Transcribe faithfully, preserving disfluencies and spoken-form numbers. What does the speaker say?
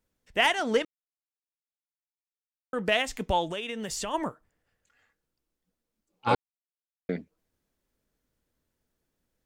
That eliminates basketball late in the summer.